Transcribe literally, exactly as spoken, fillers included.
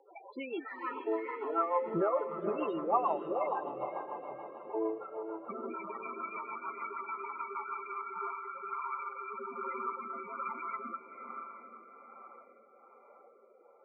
T. No T. Oh, man.